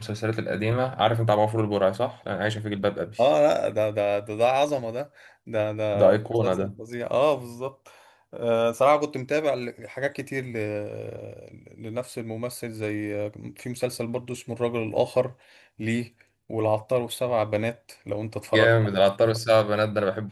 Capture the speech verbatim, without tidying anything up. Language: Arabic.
المسلسلات القديمة، عارف انت عبد الغفور البرعي صح؟ أنا عايشة في جلباب أبي. اه لا، ده ده ده, ده عظمة ده. ده ده ده أيقونة مسلسل ده. فظيع، اه بالظبط. آه صراحة كنت متابع ل- حاجات كتير ل... لنفس الممثل، زي في مسلسل برضه اسمه الرجل الآخر ليه، والعطار والسبع بنات، لو انت اتفرجت جامد عليه. العطار والسبع بنات ده، أنا بحبه